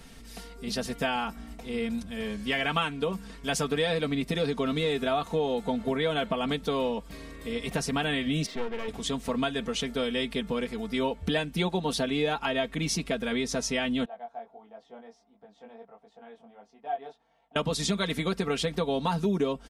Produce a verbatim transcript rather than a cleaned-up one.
ya se está eh, eh, diagramando. Las autoridades de los Ministerios de Economía y de Trabajo concurrieron al Parlamento eh, esta semana en el inicio de la discusión formal del proyecto de ley que el Poder Ejecutivo planteó como salida a la crisis que atraviesa hace años la Caja de Jubilaciones y Pensiones de Profesionales Universitarios. La oposición calificó este proyecto como más duro